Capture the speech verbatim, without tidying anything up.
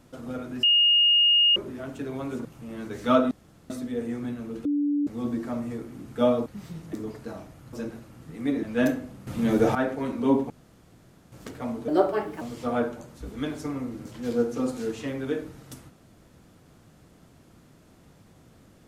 But this, aren't you the one that, you know, that God used to be a human and will become God and look down. And then, you know, the high point, low point come with the low point come with the high point. So the minute someone, you know, that tells us they're ashamed of it,